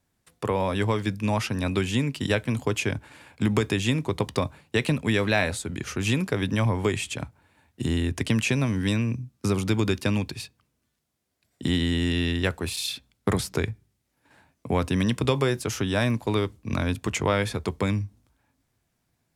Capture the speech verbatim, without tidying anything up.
про його відношення до жінки, як він хоче любити жінку, тобто як він уявляє собі, що жінка від нього вища. І таким чином він завжди буде тягнутись і якось рости. От. І мені подобається, що я інколи навіть почуваюся тупим.